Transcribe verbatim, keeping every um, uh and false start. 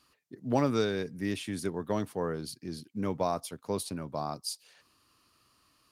one of the the issues that we're going for is is no bots or close to no bots.